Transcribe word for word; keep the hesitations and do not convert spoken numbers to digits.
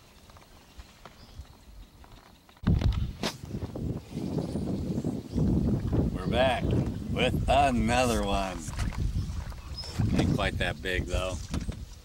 We're back with another one. Ain't quite that big though.